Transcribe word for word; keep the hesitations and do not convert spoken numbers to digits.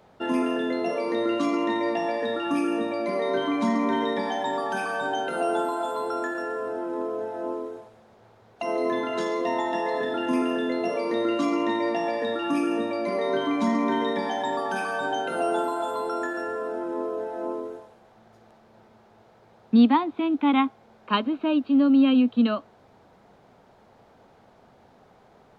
にばん線から上総一宮行きの